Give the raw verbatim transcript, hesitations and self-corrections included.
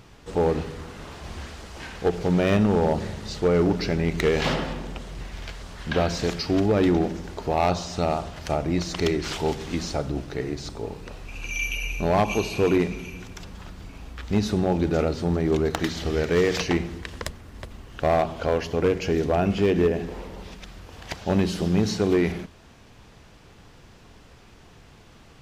opomenuo svoje učenike da se čuvaju kvasa fariskejskog i sadukejskog. No apostoli nisu mogli da razumeju ove Hristove reči, pa kao što reče Evanđelje, oni su mislili